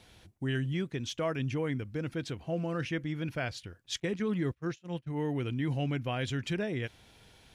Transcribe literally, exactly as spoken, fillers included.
where you can start enjoying the benefits of homeownership even faster. Schedule your personal tour with a new home advisor today at